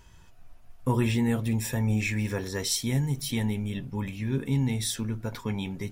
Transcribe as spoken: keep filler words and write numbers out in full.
Originaire d'une famille juive alsacienne, Étienne-Émile Beaulieu est né sous le patronyme d'Étienne.